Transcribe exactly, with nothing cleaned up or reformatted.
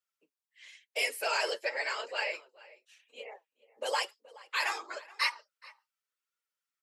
And so I looked at her and I was like, yeah. But like, I don't really, I,